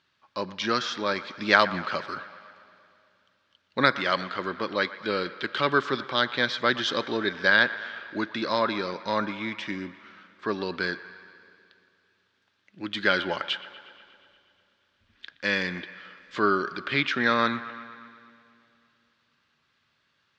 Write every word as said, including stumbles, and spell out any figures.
of just like the album cover. Well, not the album cover, but like the, the cover for the podcast. If I just uploaded that with the audio onto YouTube for a little bit, would you guys watch? And for the Patreon,